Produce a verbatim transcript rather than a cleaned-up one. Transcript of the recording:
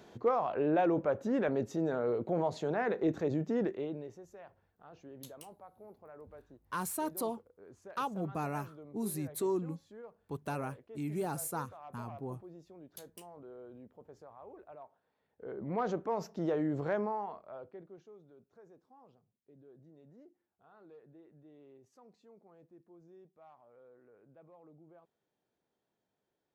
Encore, l'allopathie, la médecine conventionnelle est très utile et nécessaire. Hein, je suis évidemment pas contre l'allopathie. Asatọ amụbara ụzọ itoolu pụtara iri asaa na abụọ. Proposition du traitement de, du professeur Raoul. Alors, euh, moi je pense qu'il y a eu vraiment euh, quelque chose de très étrange et d'inédit. Hein, les, des, des sanctions qui ont été posées par euh, d'abord le gouvernement.